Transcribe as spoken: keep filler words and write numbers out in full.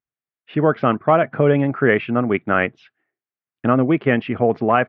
She works on product coding and creation on weeknights, and on the weekend she holds live